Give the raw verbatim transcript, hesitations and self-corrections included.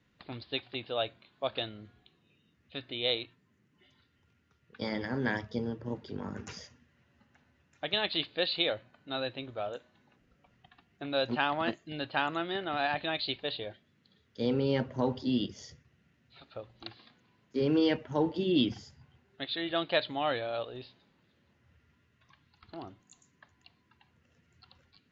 from sixty to like fucking fifty-eight. And I'm not getting Pokemons. I can actually fish here, now that I think about it. In the town, in the town I'm in, I can actually fish here. Give me a Pokies. Pokies. Give me a Pokies. Make sure you don't catch Mario, at least. Come on.